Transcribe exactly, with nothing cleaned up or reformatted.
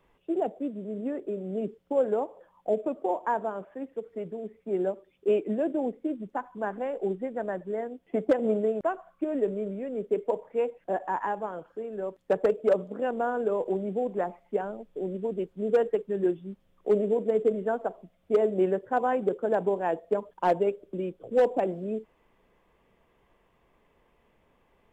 Si la clé du milieu n'est pas là, on ne peut pas avancer sur ces dossiers-là. Et le dossier du parc marin aux Îles-de-la-Madeleine, c'est terminé parce que le milieu n'était pas prêt euh, à avancer. Là. Ça fait qu'il y a vraiment, là, au niveau de la science, au niveau des nouvelles technologies, au niveau de l'intelligence artificielle, mais le travail de collaboration avec les trois paliers